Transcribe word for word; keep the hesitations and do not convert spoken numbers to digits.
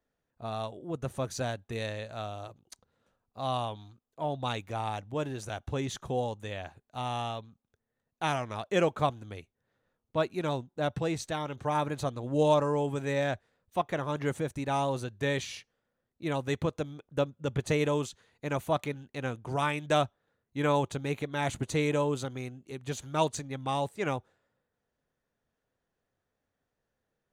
Uh, what the fuck's that there? Uh, um, oh my God, what is that place called there? Um, I don't know. It'll come to me. But, you know, that place down in Providence on the water over there, fucking one hundred fifty dollars a dish. You know, they put the, the the potatoes in a fucking, in a grinder, you know, to make it mashed potatoes. I mean, it just melts in your mouth, you know.